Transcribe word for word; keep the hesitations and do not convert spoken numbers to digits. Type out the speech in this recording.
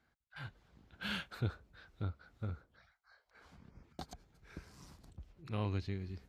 어, 어, 어, 그지, 그지.